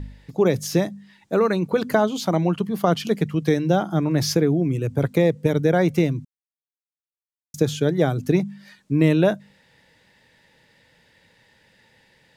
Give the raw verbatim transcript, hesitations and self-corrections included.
sicurezze, e allora in quel caso sarà molto più facile che tu tenda a non essere umile, perché perderai tempo stesso e agli altri nel